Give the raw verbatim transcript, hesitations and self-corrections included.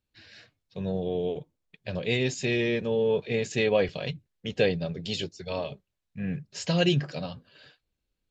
その、あの衛星の衛星 Wi-Fi みたいなの技術が、うん、スターリンクかな。